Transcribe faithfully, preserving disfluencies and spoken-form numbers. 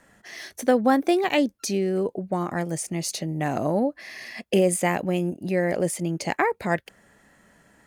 So the one thing I do want our listeners to know is that when you're listening to our podcast